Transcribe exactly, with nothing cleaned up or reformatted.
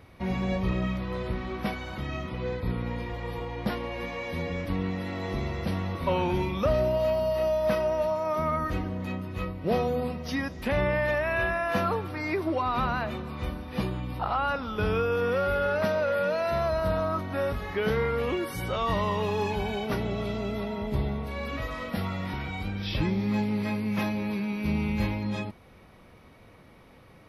Oh Lord, won't you tell me why I love the girl so? She